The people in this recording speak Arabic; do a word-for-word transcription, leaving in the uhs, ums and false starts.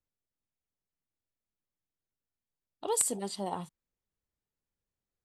بس مش